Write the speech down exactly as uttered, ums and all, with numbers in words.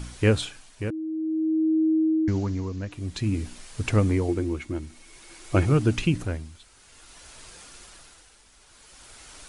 Yes, yes. You when you were making tea, returned the old Englishman. I heard the tea things.